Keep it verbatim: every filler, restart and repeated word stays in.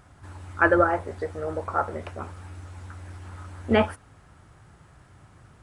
Otherwise it's just normal carbonate rock. Next,